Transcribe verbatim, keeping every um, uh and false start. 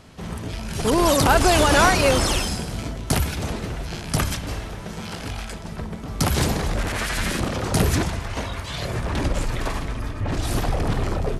Ooh, ugly one, are you?